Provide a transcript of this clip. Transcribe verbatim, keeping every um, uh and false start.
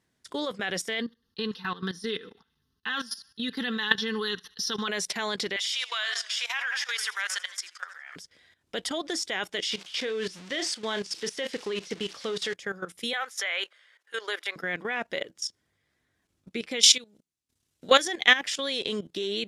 School of Medicine in Kalamazoo. As you can imagine with someone as talented as she was, she had her choice of residency programs, but told the staff that she chose this one specifically to be closer to her fiancé, who lived in Grand Rapids, because she wasn't actually engaged